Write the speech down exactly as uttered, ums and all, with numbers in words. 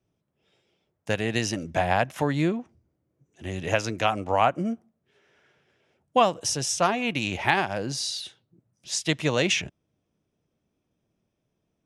that it isn't bad for you, and it hasn't gotten rotten? Well, society has stipulation.